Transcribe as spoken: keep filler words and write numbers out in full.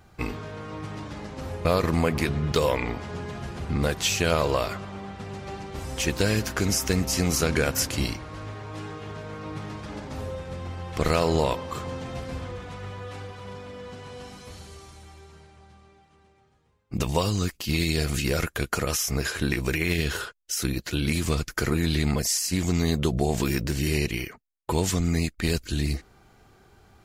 Армагеддон. Начало. Читает Константин Загадский. Пролог. Два лакея в ярко-красных ливреях суетливо открыли массивные дубовые двери, кованые петли.